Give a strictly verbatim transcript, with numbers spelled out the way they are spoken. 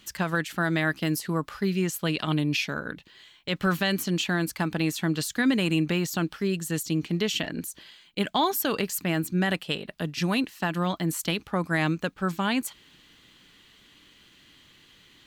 It's coverage for Americans who were previously uninsured. It prevents insurance companies from discriminating based on pre-existing conditions. It also expands Medicaid, a joint federal and state program that provides